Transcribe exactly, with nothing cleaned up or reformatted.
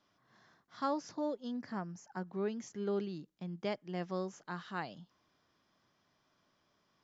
household incomes are growing slowly and debt levels are high